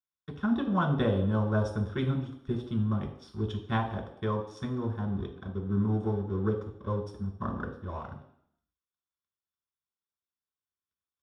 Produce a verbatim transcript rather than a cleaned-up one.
I counted one day no less than three hundred fifty mites which a cat had killed single-handed at the removal of a rick of oats in a farmer's yard.